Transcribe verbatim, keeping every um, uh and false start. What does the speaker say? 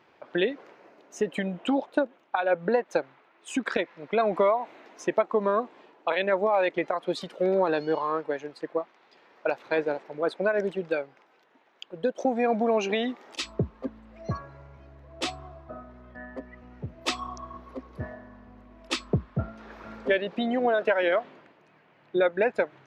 appelée, c'est une tourte à la blette sucrée. Donc là encore, c'est pas commun, rien à voir avec les tartes au citron, à la meringue, ouais, je ne sais quoi, à la fraise, à la framboise, qu'on a l'habitude de, de trouver en boulangerie. Il y a des pignons à l'intérieur. La blette